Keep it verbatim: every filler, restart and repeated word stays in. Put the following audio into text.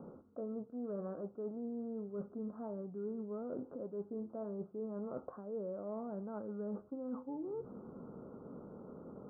technically when I'm actually working hard and doing work, at the same time I'm saying I'm not tired at all, I'm not resting at home.